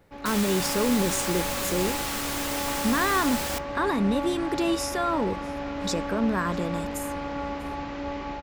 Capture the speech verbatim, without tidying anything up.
A nejsou myslivci? Mám, ale nevím, kde jsou, řekl mládenec.